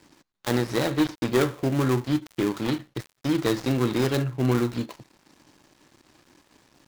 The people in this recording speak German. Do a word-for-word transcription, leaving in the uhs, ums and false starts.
Eine sehr wichtige Homologietheorie ist die der singulären Homologiegruppen.